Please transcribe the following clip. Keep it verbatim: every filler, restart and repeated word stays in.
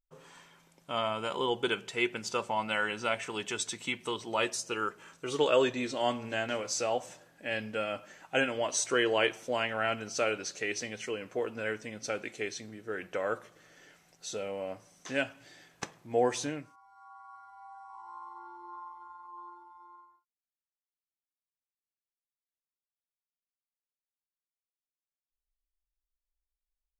Uh, that little bit of tape and stuff on there is actually just to keep those lights that are, there's little L E Ds on the Nano itself, and uh, I didn't want stray light flying around inside of this casing. It's really important that everything inside the casing be very dark. So uh, yeah, more soon.